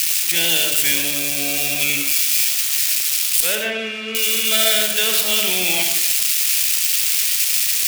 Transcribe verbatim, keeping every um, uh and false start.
كافرون فلما دخلوا